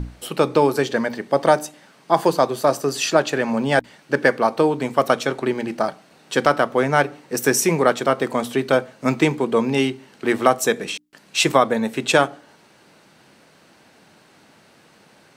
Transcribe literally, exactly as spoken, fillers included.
o sută douăzeci de metri pătrați, a fost adus astăzi și la ceremonia de pe platou din fața cercului militar. Cetatea Poenari este singura cetate construită în timpul domniei lui Vlad Țepeș și va beneficia